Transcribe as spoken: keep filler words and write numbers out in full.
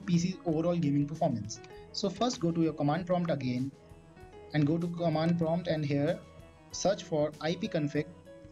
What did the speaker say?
P C's overall gaming performance. So first go to your command prompt again and go to command prompt, and here search for ipconfig